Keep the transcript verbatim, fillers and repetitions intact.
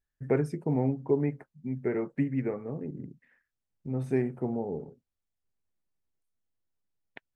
Parece como un cómic, pero vívido, ¿no? Y no sé, como